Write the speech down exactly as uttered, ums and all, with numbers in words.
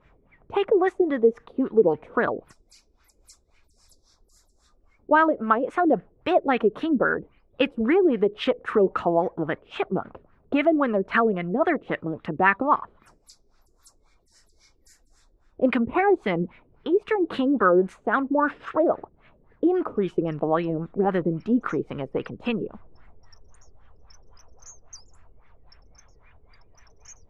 Take a listen to this cute little trill. While it might sound a bit like a kingbird, it's really the chip trill call of a chipmunk, given when they're telling another chipmunk to back off. In comparison, eastern kingbirds sound more shrill, increasing in volume rather than decreasing as they continue.